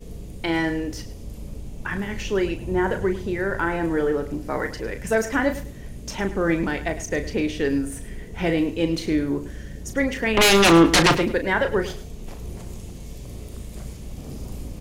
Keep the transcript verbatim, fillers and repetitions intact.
And I'm actually, now that we're here, I am really looking forward to it, because I was kind of tempering my expectations heading into spring training and everything, but now that we're